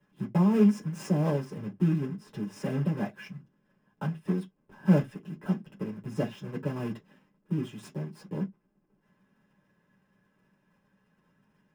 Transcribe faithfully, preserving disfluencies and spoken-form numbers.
He buys and sells in obedience to the same direction, and feels perfectly comfortable in the possession of a guide who is responsible.